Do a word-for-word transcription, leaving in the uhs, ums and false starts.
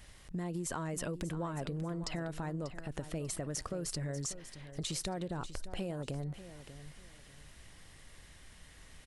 Maggie's eyes opened wide in one terrified look at the face that was close to hers, and she started up, pale again.